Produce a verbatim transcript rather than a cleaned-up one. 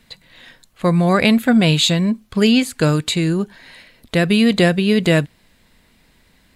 For more information, please go to w w w